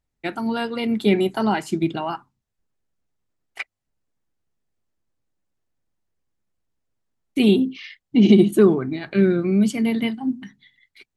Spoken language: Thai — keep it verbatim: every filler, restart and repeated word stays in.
ก็ต้องเลิกเล่นเกมนี้ตลอดชีวิตแล้วอะสี่สี่ศูนย์เนี่ยเออไม่ใช่เล่นเล่นแล้วนะ